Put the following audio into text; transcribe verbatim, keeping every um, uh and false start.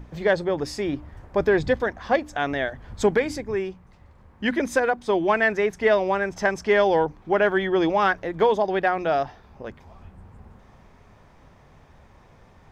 if you guys will be able to see, but there's different heights on there. So basically, you can set up so one end's eight scale and one end's ten scale or whatever you really want. It goes all the way down to like